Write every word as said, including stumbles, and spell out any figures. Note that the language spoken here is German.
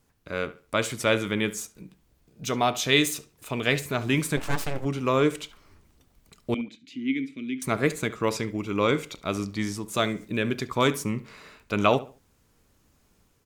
Äh, beispielsweise, wenn jetzt Ja'Marr Chase von rechts nach links eine Crossing-Route läuft und T. Higgins von links nach rechts eine Crossing-Route läuft, also die sich sozusagen in der Mitte kreuzen, dann laut